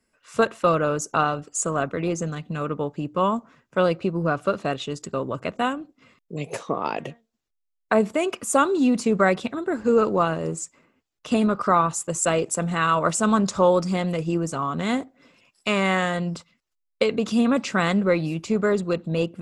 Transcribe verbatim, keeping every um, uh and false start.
foot photos of celebrities and like notable people for like people who have foot fetishes to go look at them. My God. I think some YouTuber, I can't remember who it was, came across the site somehow, or someone told him that he was on it. And it became a trend where YouTubers would make